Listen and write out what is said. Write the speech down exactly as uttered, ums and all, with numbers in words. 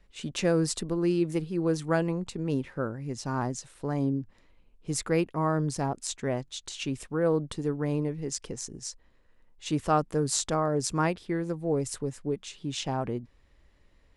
She chose to believe that he was running to meet her, his eyes aflame, his great arms outstretched. She thrilled to the rain of his kisses. She thought those stars might hear the voice with which he shouted,